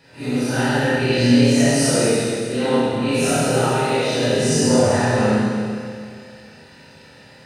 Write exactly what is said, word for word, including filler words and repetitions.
you find the page makes sense. So if you know it makes up to the architecture, this is what happened.